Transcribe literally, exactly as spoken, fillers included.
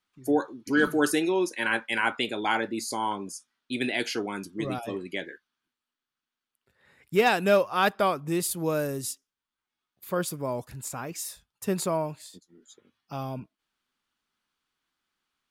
four, three or four singles, and I and I think a lot of these songs, even the extra ones, really right. flow together. Yeah, no, I thought this was, first of all, concise. Ten songs. Um,